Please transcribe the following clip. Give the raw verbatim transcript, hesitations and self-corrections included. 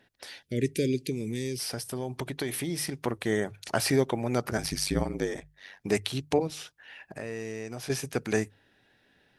Ahorita el último mes ha estado un poquito difícil porque ha sido como una transición de, de equipos. Eh, no sé si te platiqué